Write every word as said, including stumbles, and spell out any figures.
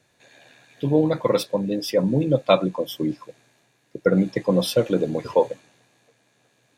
Tuvo una correspondencia muy notable con su hijo, que permite conocerle de muy joven.